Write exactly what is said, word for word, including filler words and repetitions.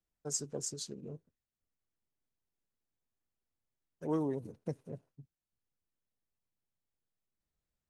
Ça s'est passé chez nous. Oui, oui.